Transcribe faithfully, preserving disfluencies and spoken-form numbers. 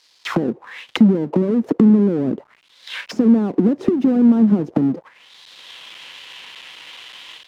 to your growth in the Lord. So now let's rejoin my husband.